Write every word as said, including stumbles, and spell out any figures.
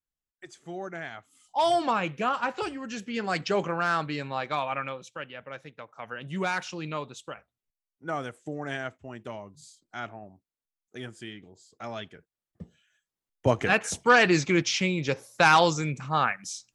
It's four and a half. Oh my God. I thought you were just being like joking around, being like, oh, I don't know the spread yet, but I think they'll cover. And you actually know the spread. No, they're four and a half point dogs at home against the Eagles. I like it. Bucket. That spread is going to change a thousand times.